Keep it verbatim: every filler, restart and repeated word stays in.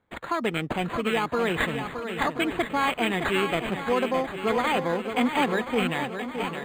Carbon intensity operations, helping supply energy that's affordable, reliable, and ever cleaner.